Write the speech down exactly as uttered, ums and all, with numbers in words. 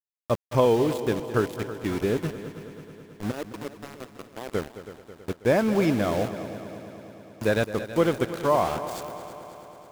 opposed and persecuted. But then we know that at the foot of the cross,